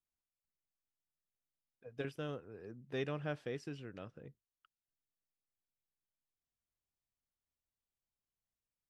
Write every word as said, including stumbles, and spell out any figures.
There's no, they don't have faces or nothing.